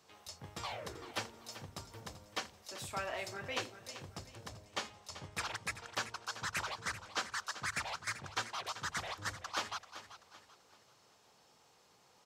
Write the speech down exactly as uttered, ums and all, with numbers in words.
Let's try that over a beat.